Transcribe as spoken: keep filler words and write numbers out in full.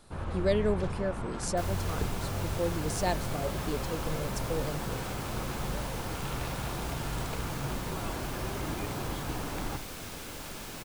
He read it over carefully several times before he was satisfied that he had taken in its full import.